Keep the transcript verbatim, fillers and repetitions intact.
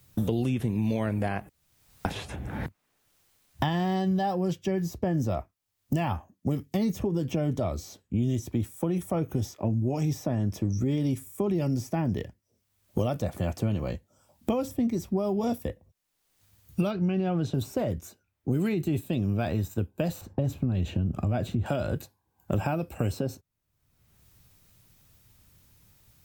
believing more in that. And that was Joe Dispenza. Now, with any talk that Joe does, you need to be fully focused on what he's saying to really fully understand it. Well, I definitely have to anyway. But I always think it's well worth it. Like many others have said, we really do think that is the best explanation I've actually heard of how the process